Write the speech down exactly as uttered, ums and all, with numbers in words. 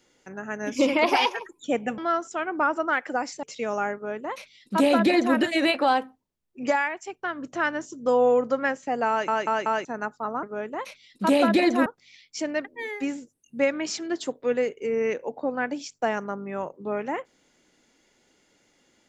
Yani hani kedi. Ondan sonra bazen arkadaşlar getiriyorlar böyle. Hatta gel gel burada tanesi, bebek var. Gerçekten bir tanesi doğurdu mesela ay, ay, ay, sene falan böyle. Hatta gel gel. Tane, şimdi biz benim eşim de çok böyle e, o konularda hiç dayanamıyor böyle.